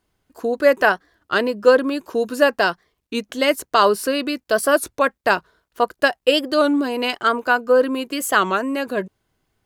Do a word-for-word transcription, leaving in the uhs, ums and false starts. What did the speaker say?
खूब येता आनी गरमी खूब जाता इतलेंच पावसय बी तसोच पडटा फक्त एक दोन म्हयने आमकां गरमी ती सामान्य घट